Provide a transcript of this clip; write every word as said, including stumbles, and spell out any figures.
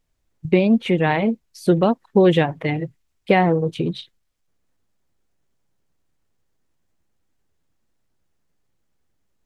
बिन चुराए सुबह खो जाते हैं। क्या है वो चीज?